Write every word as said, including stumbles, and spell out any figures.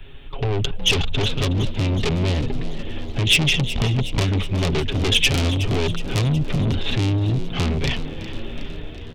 called Justice of the Angel Man, and she should play the part of mother to this child who had come from the same convent.